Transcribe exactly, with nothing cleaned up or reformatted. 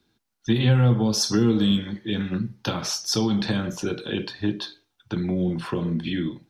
The era was swirling in dust so intense that it hid the moon from view.